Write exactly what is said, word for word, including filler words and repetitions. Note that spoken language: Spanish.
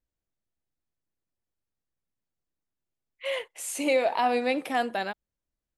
Sí, a mí me encantan.